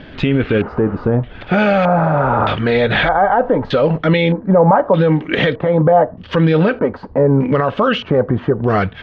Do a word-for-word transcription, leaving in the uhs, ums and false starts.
team if they had stayed the same? Ah, man, I, I think so. I mean, you know, Michael and them had came back from the Olympics and when our first championship run.